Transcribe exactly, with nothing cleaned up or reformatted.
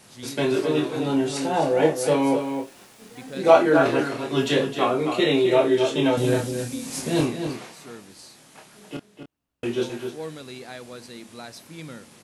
Depends on your style, right? So you got your like, legit, not even kidding, you got your just, you know, your spin. You just, just formally I was a blasphemer.